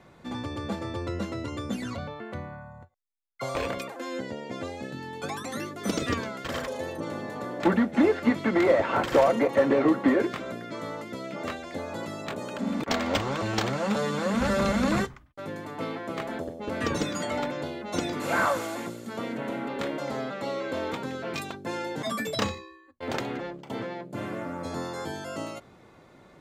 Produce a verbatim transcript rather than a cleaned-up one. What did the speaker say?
Would you please give to me a hot dog and a root beer?